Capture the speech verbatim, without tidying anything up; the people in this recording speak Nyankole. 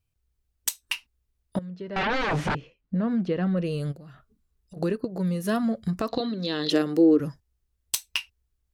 Omugyera Rwazi n'omugyera muraingwa ogurikugumizamu mpaka omu nyanja mburo.